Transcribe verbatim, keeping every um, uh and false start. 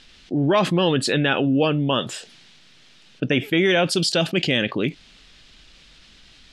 rough moments in that one month. But they figured out some stuff mechanically.